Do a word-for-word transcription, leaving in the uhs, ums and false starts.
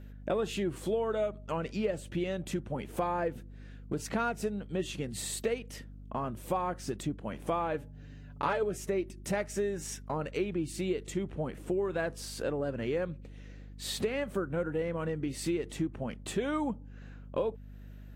L S U, Florida on E S P N, two point five. Wisconsin, Michigan State on Fox at two point five. Iowa State, Texas on A B C at two point four. That's at eleven a.m. Stanford, Notre Dame on N B C at two point two. Oh.